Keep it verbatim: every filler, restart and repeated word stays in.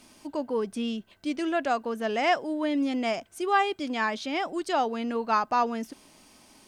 ကိုကိုကြီးပြည်သူ့လွှတ်တော်ကိုယ်စားလှယ်ဦးဝင်းမြင့်နဲ့စီးပွားရေးပညာရှင်ဦးကျော်ဝင်းတို့ကပါဝင်